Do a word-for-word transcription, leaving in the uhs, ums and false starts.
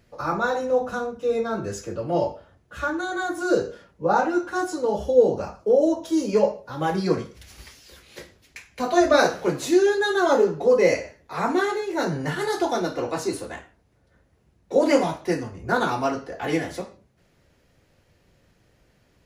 余りの関係なんですけども、必ず割る数の方が大きいよ、余りより。例えば、これじゅうななわるごで余りがななとかになったらおかしいですよね。ごで割ってんのになな余るってありえないでしょ。